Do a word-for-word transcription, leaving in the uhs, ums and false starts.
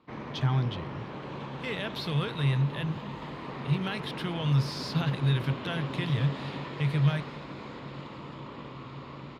challenging. Yeah, absolutely. And and he makes true on the saying that if it don't kill you, it can make